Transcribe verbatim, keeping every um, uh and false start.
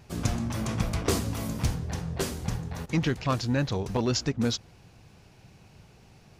Intercontinental ballistic missile.